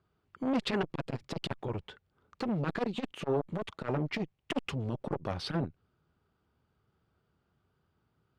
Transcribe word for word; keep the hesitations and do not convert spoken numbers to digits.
مےٚ چھنہٕ پتہ ژےٚ کیٛاہ کوٚرُتھ تہٕ مگر یہِ ژوپمُت قلم چھُ تیُتھ موٚکُر باسان۔